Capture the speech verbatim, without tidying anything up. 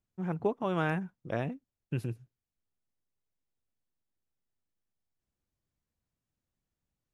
Hàn Quốc thôi mà đấy.